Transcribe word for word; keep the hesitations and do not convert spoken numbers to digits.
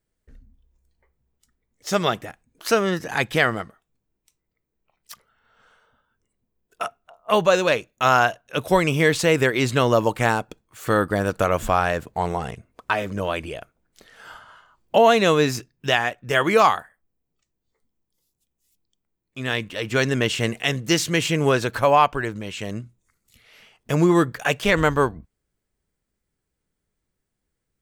Something like that. Something I can't remember. Uh, oh, by the way, uh, according to hearsay, there is no level cap for Grand Theft Auto five online. I have no idea. All I know is that there we are. You know, I, I joined the mission, and this mission was a cooperative mission. And we were, I can't remember